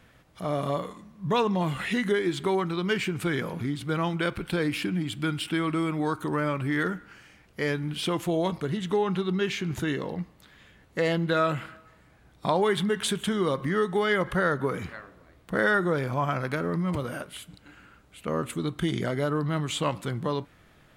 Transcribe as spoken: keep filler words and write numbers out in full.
Uh, Brother Mohiga is going to the mission field. He's been on deputation. He's been still doing work around here and so forth, but he's going to the mission field. And uh, I always mix the two up, Uruguay or Paraguay? Paraguay. Paraguay. All right, I got to remember that. Starts with a P. I got to remember something, Brother